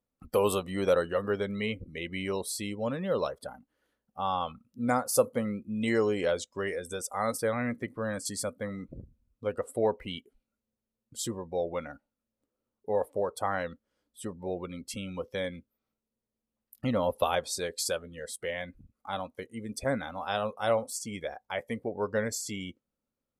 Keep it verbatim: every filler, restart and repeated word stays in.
those of you that are younger than me, maybe you'll see one in your lifetime. Um, not something nearly as great as this. Honestly, I don't even think we're going to see something like a four-peat Super Bowl winner or a four-time Super Bowl winning team within, you know, a five, six, seven year span. I don't think even ten. I don't. I don't. I don't see that. I think what we're going to see